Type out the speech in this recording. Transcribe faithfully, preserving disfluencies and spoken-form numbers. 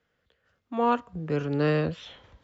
марк бернес